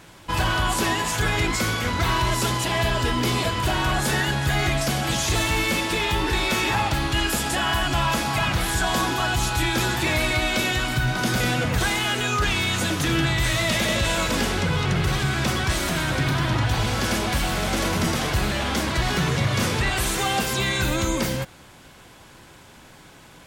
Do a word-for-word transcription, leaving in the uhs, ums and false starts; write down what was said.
Thousand strings, your eyes are telling me a thousand things. You're shaking me up this time. I've got so much to give, and a brand new reason to live. This was you.